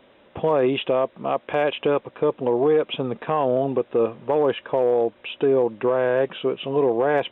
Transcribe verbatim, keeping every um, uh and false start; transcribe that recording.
placed, I, I patched up a couple of rips in the cone, but the voice coil still drags, so it's a little raspy